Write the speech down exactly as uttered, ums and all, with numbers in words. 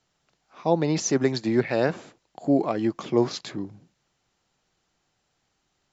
How many siblings do you have? Who are you close to?